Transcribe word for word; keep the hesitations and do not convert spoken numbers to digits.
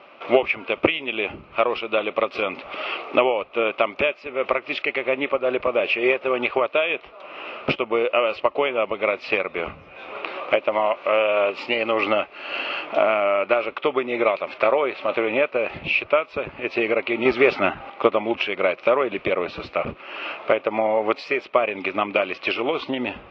в общем-то, приняли, хороший дали процент. Вот, там пять, практически как они подали подачи. И этого не хватает, чтобы спокойно обыграть Сербию. Поэтому э, с ней нужно, э, даже кто бы ни играл, там второй, смотрю, нет, считаться, эти игроки, неизвестно, кто там лучше играет, второй или первый состав. Поэтому вот все спарринги нам дались тяжело с ними.